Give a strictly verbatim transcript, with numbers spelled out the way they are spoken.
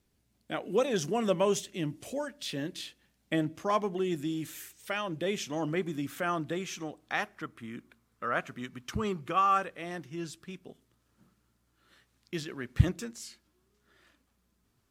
Now, what is one of the most important and probably the foundational, or maybe the foundational attribute or attribute between God and his people? Is it repentance?